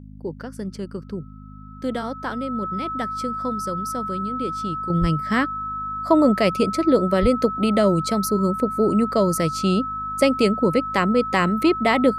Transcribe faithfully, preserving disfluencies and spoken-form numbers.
của các dân chơi cực thủ. Từ đó tạo nên một nét đặc trưng không giống so với những địa chỉ cùng ngành khác. Không ngừng cải thiện chất lượng và liên tục đi đầu trong xu hướng phục vụ nhu cầu giải trí, danh tiếng của Vic tám mươi tám vi ai pi đã được